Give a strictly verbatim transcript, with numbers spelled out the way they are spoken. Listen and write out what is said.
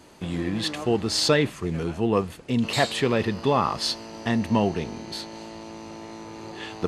used for the safe removal of encapsulated glass and mouldings. The